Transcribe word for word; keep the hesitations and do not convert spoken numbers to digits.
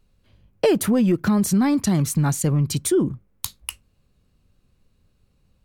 eight wey you count nine times na seventy-two.